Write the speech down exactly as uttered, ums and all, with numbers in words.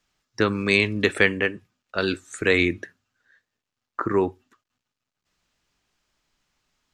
The main defendant, Alfried Krupp.